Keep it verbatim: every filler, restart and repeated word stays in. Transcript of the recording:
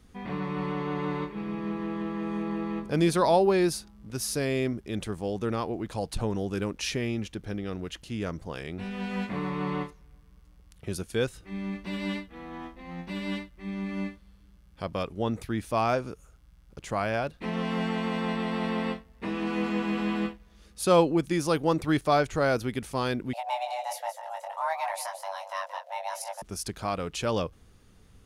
And these are always the same interval. They're not what we call tonal. They don't change depending on which key I'm playing. Here's a fifth. How about one, three, five, a triad? So with these like one, three, five triads, we could find we can maybe do this with, with an organ or something like that, but maybe I'll stick with the staccato cello.